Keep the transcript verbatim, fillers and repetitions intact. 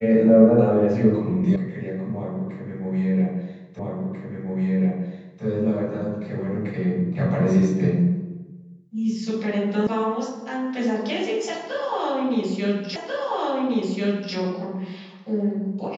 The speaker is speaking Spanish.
Eh, la verdad había sido como un día que quería como algo que me moviera, como algo que me moviera. Entonces, la verdad, qué bueno que, que apareciste. Y súper, entonces vamos a empezar. ¿Quieres iniciar todo? Inicio yo, todo inicio yo con un poema.